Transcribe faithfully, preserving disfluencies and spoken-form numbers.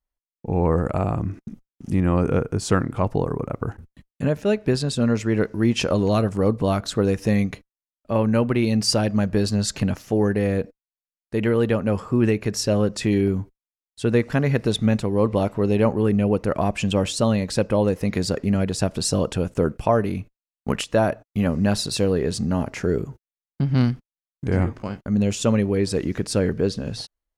or, um, you know, a, a certain couple or whatever. And I feel like business owners reach a lot of roadblocks where they think, oh, nobody inside my business can afford it. They really don't know who they could sell it to. So they've kind of hit this mental roadblock where they don't really know what their options are selling, except all they think is that, you know, I just have to sell it to a third party, which that, you know, necessarily is not true. Mm-hmm. Yeah. Good point. I mean, there's so many ways that you could sell your business.